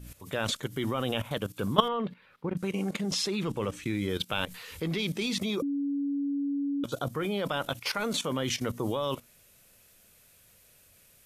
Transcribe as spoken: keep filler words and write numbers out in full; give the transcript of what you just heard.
Well, gas could be running ahead of demand would have been inconceivable a few years back. Indeed, these new are bringing about a transformation of the world